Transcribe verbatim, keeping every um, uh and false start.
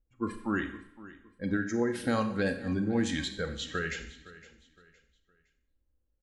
were free, and their joy found vent in the noisiest demonstrations.